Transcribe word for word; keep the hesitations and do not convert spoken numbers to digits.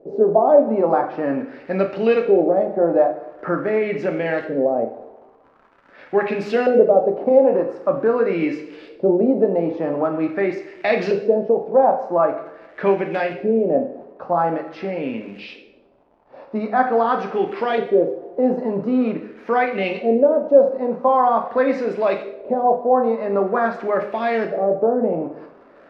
survive the election and the political rancor that pervades American life. We're concerned about the candidates' abilities to lead the nation when we face existential threats like covid nineteen and climate change. The ecological crisis is indeed frightening, and not just in far-off places like California in the West where fires are burning.